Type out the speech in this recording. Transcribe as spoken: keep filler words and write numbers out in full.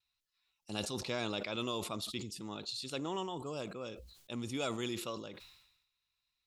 And I told Karen, like, I don't know if I'm speaking too much. She's like, no, no, no, go ahead, go ahead. And with you, I really felt like